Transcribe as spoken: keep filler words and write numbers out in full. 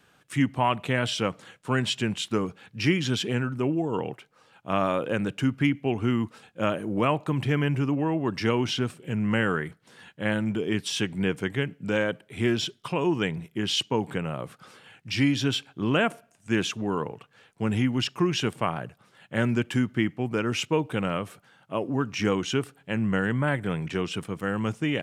few podcasts. Uh, for instance, the Jesus entered the world. Uh, and the two people who uh, welcomed him into the world were Joseph and Mary. And it's significant that his clothing is spoken of. Jesus left this world when he was crucified, and the two people that are spoken of uh, were Joseph and Mary Magdalene, Joseph of Arimathea.